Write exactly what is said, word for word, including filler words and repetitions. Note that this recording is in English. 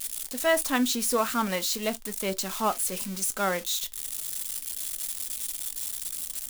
The first time she saw Hamlet, she left the theatre heartsick and discouraged.